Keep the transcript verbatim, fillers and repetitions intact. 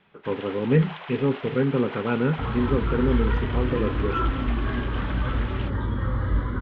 El reglament és el torrent de la Cabana dins del terme municipal de les Llosses.